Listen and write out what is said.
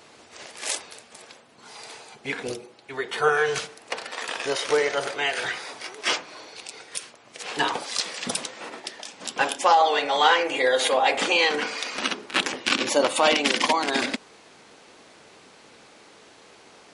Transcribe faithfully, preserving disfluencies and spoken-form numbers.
You can return this way, it doesn't matter. Now, I'm following a line here, so I can, instead of fighting the corner,